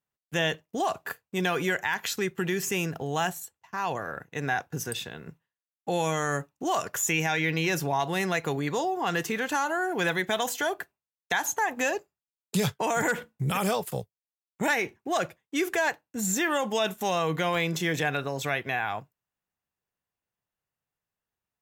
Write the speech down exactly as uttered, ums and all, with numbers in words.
that, look, you know, you're actually producing less power in that position. Or look, see how your knee is wobbling like a weeble on a teeter-totter with every pedal stroke? That's not good. Yeah. Or not helpful. Right. Look, you've got zero blood flow going to your genitals right now.